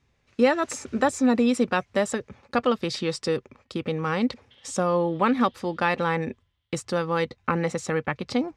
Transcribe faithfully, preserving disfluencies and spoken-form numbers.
Yeah, that's that's not easy, but there's a couple of issues to keep in mind. So one helpful guideline is to avoid unnecessary packaging.